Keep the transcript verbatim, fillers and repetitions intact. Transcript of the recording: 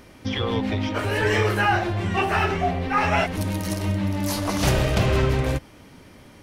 Location.